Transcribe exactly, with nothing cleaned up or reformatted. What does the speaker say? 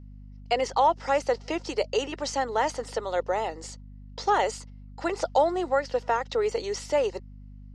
And is all priced at fifty to eighty percent less than similar brands. Plus, Quince only works with factories that use safe